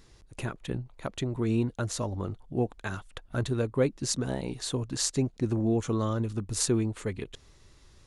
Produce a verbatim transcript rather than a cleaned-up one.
The captain, Captain Green, and Solomon walked aft, and to their great dismay saw distinctly the waterline of the pursuing frigate.